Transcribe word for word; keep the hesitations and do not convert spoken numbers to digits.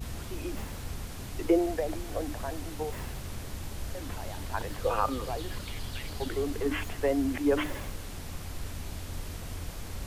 die in Berlin und Brandenburg eine Feiertagenagentur haben, weil das Problem ist, wenn wir